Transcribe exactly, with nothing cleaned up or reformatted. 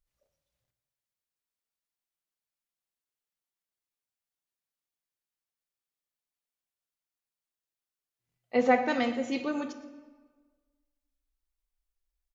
Exactamente, sí, pues muchas